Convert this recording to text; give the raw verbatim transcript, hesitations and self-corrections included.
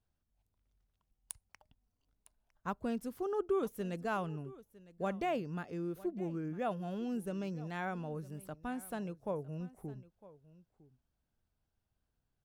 Akwantufo no duru Senegal no, wadai ma erefu bo wewia hon nzema nyinara ma wozinsapansa ne kor hon krom.